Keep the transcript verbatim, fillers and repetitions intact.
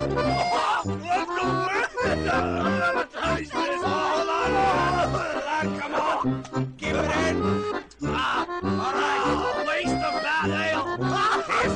Come on, keep it in. Ah, all right, waste of bad ale.